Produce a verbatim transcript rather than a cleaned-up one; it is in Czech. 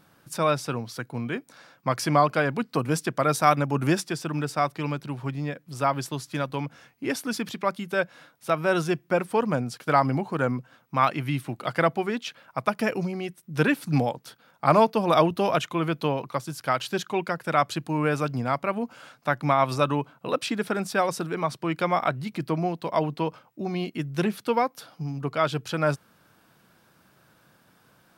celá sedm sekundy. Maximálka je buď to dvě stě padesát nebo dvě stě sedmdesát kilometrů v hodině v závislosti na tom, jestli si připlatíte za verzi Performance, která mimochodem má i výfuk a krapovič a také umí mít drift mod. Ano, tohle auto, ačkoliv je to klasická čtyřkolka, která připojuje zadní nápravu, tak má vzadu lepší diferenciál se dvěma spojkama a díky tomu to auto umí i driftovat, dokáže přenést